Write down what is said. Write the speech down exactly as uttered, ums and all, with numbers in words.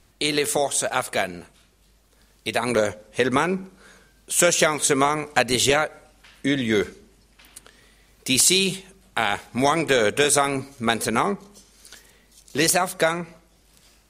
et les forces afghanes. Et dans le Helmand, ce changement a déjà eu lieu. D'ici à moins de deux ans maintenant, les Afghans